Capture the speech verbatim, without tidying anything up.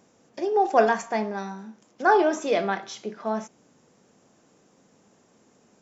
I think more for last time lah now you don't see that much because